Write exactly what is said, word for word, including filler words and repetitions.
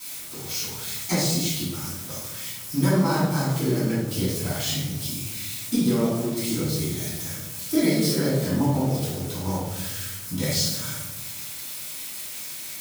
Ezt is kívánta. Nem már át tőlem, nem kért rá senki. Így alakult ki az életem. Én szerettem magam, ott voltam a deszkán.